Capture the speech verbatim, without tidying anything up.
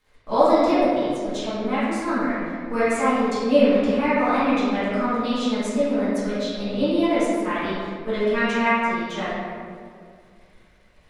Old antipathies, which had never slumbered, were excited to new and terrible energy by the combination of stimulants which, in any other society, would have counteracted each other.